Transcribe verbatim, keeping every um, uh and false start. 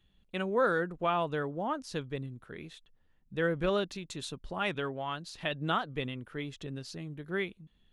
In a word, while their wants have been increased, their ability to supply their wants had not been increased in the same degree.